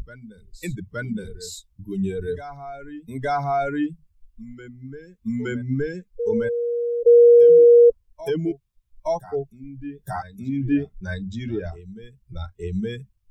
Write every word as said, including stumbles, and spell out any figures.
Independence gụnyere ngagharị mmemme mmemme emu ọkụ ndị ka ndị Naịjirịa na-eme